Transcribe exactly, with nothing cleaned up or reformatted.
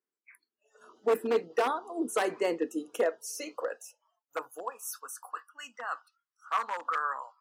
With McDonald's identity kept secret, the voice was quickly dubbed Promo Girl.